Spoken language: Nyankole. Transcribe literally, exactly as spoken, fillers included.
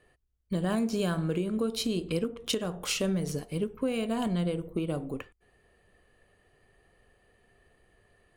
na rangi ya muringo ki erikukira kushemeza erikwera nari erikwiragura.